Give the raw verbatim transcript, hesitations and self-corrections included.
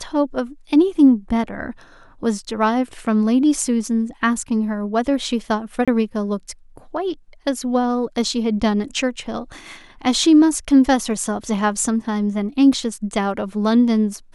last hope of anything better was derived from Lady Susan's asking her whether she thought Frederica looked quite as well as she had done at Churchill, as she must confess herself to have sometimes an anxious doubt of London's